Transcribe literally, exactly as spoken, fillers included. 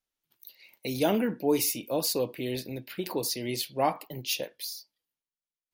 A younger Boycie also appears in the prequel series "Rock and Chips".